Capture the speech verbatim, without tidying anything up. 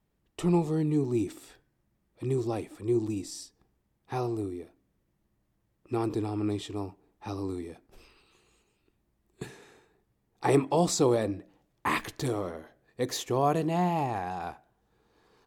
Turn over a new leaf, a new life, a new lease. Hallelujah. Non-denominational hallelujah. I am also an actor extraordinaire.